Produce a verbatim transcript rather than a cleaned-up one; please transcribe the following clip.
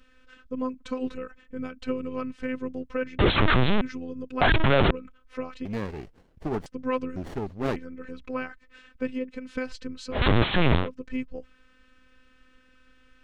The monk told her, in that tone of unfavorable prejudice usual in the Black Brethren, frothy towards the brother who filled right under his black, that he had confessed himself of the people.